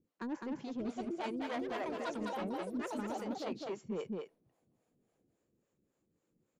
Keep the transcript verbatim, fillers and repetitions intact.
Ask if he has any recollection of once and shake his head.